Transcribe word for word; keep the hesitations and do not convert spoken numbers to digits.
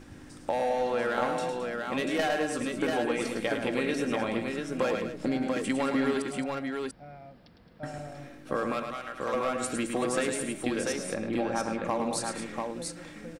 all the way around. All the way around. And it, yeah, it is a bit yeah, of a ways for gap cable. It is annoying. It is annoying. But I mean, but if you want to be really, if you want to be really, for a mud, for a run, just to be fully safe, to be fully safe, then you won't have any problems. Have any problems.